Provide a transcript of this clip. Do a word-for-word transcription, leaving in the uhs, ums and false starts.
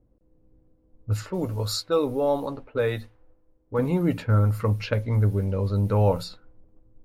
The food was still warm on the plate when he returned from checking the windows and doors.